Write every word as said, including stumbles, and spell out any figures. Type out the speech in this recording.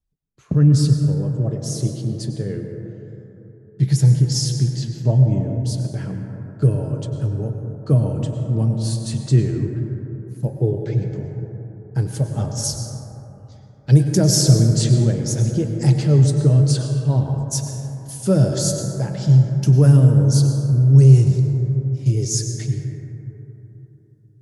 principle of what it's seeking to do, because I think it speaks volumes about God and what God wants to do for all people and for us. And it does so in two ways. I think it echoes God's heart. First, that he dwells with his people.